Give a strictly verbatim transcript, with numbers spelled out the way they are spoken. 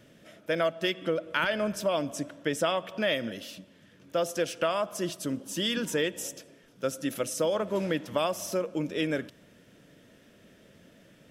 Denn Artikel einundzwanzig besagt nämlich, dass der Staat sich zum Ziel setzt, dass die Versorgung mit Wasser und Energie